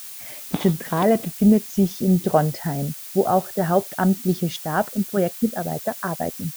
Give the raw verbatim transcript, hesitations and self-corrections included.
Die Zentrale befindet sich in Trondheim, wo auch der hauptamtliche Stab und Projektmitarbeiter arbeiten.